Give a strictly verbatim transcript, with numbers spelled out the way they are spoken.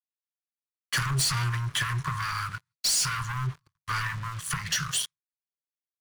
Code signing can provide several valuable features.